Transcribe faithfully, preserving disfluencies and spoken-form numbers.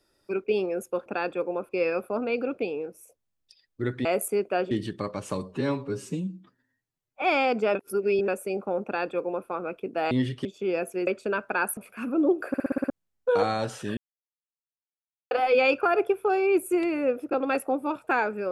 Grupinhos por trás de alguma, porque eu formei grupinhos. Grupinho Esse tá, de para passar o tempo, assim? é, de a se encontrar de alguma forma que dá. Finge que... gente, às vezes, a gente na praça ficava nunca. Ah, sim. E aí, claro que foi se ficando mais confortável.